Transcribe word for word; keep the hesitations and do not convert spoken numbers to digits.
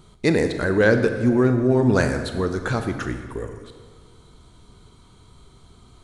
In it, I read that you were in warm lands where the coffee tree grows.